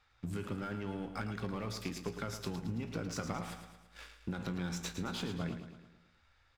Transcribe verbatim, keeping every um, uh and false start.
w wykonaniu Ani Komorowskiej z podcastu Nie Plać Zabaw. Natomiast naszej bajki